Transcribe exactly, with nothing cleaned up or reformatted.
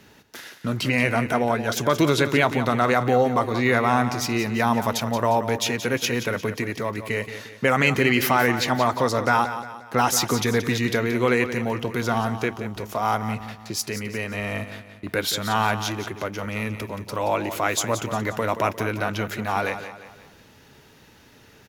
non ti viene tanta voglia, soprattutto se prima appunto andavi a bomba così avanti, sì, andiamo, facciamo robe eccetera eccetera, poi ti ritrovi che veramente devi fare, diciamo, la cosa da classico J R P G tra virgolette, molto pesante, appunto farmi, sistemi bene i personaggi, l'equipaggiamento, controlli, fai soprattutto anche poi la parte del dungeon finale